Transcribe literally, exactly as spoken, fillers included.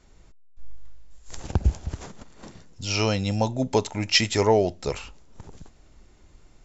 джой не могу подключить роутер